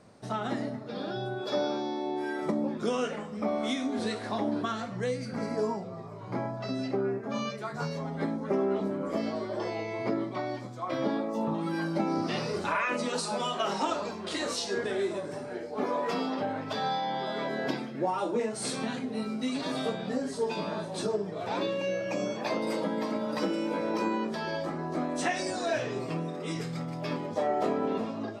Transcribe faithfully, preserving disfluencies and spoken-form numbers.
Find good music on my radio. I just wanna hug and kiss you, baby, while we're standing neath the mistletoe. Take it away.